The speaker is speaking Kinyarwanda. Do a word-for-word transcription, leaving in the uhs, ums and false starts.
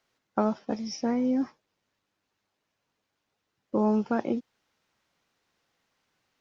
Abafarisayo bumva ibyo Yesu